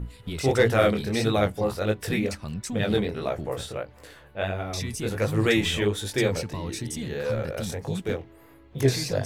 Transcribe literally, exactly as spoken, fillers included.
två karaktärer med lite mindre life bars eller tre med ännu mindre life bars sådär. Uh, det är så kallas ratio-systemet i, i uh, S N K-spel. Just det.